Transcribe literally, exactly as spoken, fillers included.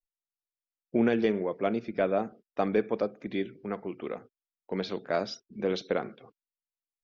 Una llengua planificada també pot adquirir una cultura, com és el cas de l'esperanto.